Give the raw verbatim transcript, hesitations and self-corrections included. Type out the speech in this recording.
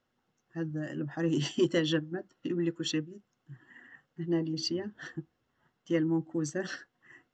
هذا البحر يتجمد يولي كلشي بيض. هنا ليشيا ديال المنقوزة.